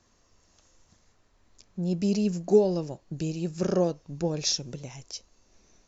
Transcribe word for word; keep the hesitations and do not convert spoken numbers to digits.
не бери в голову бери в рот больше блядь